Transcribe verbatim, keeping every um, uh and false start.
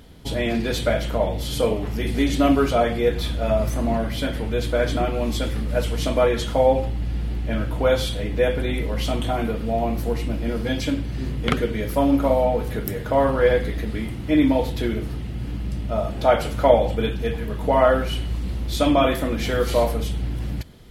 and dispatch calls. So th- these numbers I get uh, from our central dispatch, nine one one central. That's where somebody is called and request a deputy or some kind of law enforcement intervention. It could be a phone call, it could be a car wreck, it could be any multitude of uh, types of calls, but it, it requires somebody from the sheriff's office